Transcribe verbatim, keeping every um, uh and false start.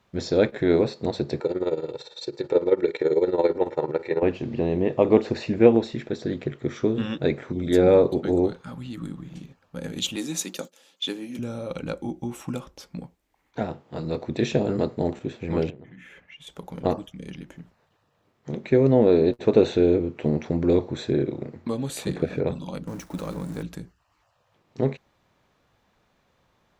Mais c'est vrai que ouais, c'est- non, c'était quand même euh, c'était pas mal, Black, euh, ouais, noir et blanc, enfin Black and White, j'ai bien aimé. Ah, Ghost of Silver aussi, je sais pas si ça dit quelque chose, Mhm. avec C'est un Loulia, autre truc, ouais. Oh. Ah oui, oui, oui. Ouais, ouais, je les ai ces cartes. J'avais eu la, la O O Full Art, moi. Ah, elle doit coûter cher elle maintenant en plus, Moi, je l'ai j'imagine. plus. Je sais pas combien elle Ah, coûte, mais je l'ai plus. ok, ouais, non, et toi, t'as ce- ton, ton bloc ou c'est ou Bah, moi, ton c'est euh, préféré? en noir et blanc, du coup, Dragon Exalté. Ok.